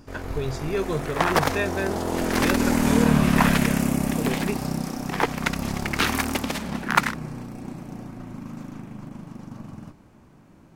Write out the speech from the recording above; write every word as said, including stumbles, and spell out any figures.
Coincidió con su hermano Stephen y otras figuras literarias, como Chris.